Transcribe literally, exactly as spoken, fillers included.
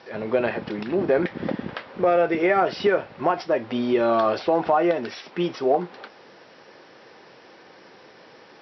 and I'm gonna have to remove them. But uh, the A R is here, much like the uh, Stormfire and the Speed Swarm.